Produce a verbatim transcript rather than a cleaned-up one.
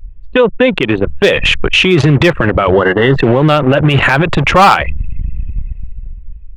Still think it is a fish, but she is indifferent about what it is and will not let me have it to try.